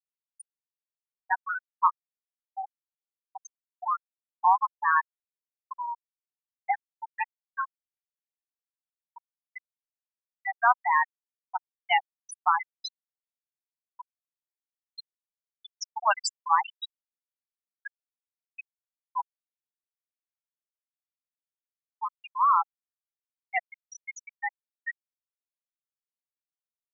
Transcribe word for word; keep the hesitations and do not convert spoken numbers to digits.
all of that. And of that, that inspires what is right. Our job as a consistent